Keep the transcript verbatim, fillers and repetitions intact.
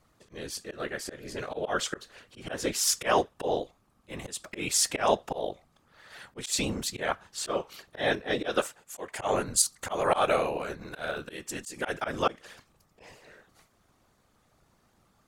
Is, like I said, he's in O R scripts. He has a scalpel in his a scalpel, which seems yeah. So and and yeah, the Fort Collins, Colorado, and uh, it's it's I, I like.